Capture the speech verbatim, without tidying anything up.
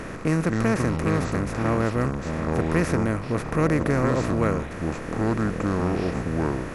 In the present instance, however, the prisoner was prodigal of wealth.